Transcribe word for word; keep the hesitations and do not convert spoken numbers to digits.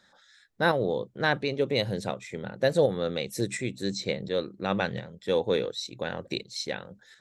那我那边就变得很少去嘛，但是我们每次去之前，就老板娘就会有习惯要点香，